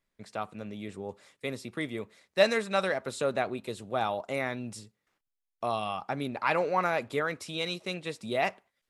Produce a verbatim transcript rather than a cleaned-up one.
stuff and then the usual fantasy preview. Then there's another episode that week as well. And uh, I mean, I don't want to guarantee anything just yet,